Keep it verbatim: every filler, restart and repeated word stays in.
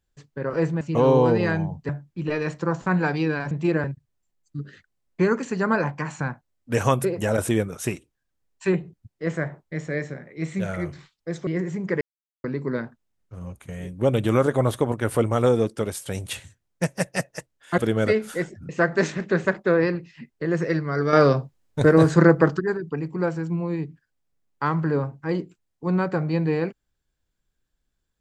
pero es Messi, lo odian Oh, de- y le destrozan la vida, se tiran. Creo que se llama La Casa. The Hunt, Eh, ya la estoy viendo, sí. sí, esa, esa, esa. Es, Ya, incre- es, es increíble la película. ok. Bueno, yo lo reconozco porque fue el malo de Doctor Strange. Primero. Sí, es, exacto, exacto, exacto. Él, él es el malvado. Pero su repertorio de películas es muy amplio. Hay una también de él,